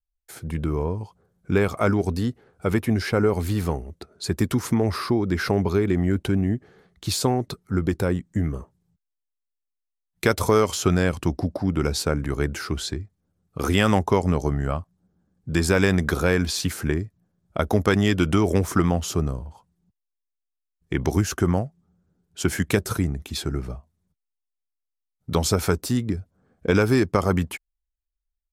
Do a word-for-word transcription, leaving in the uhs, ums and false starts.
Du dehors, l'air alourdi avait une chaleur vivante, cet étouffement chaud des chambrées les mieux tenues qui sentent le bétail humain. Quatre heures sonnèrent au coucou de la salle du rez-de-chaussée, rien encore ne remua, des haleines grêles sifflaient, accompagnées de deux ronflements sonores. Et brusquement, ce fut Catherine qui se leva. Dans sa fatigue, elle avait par habitude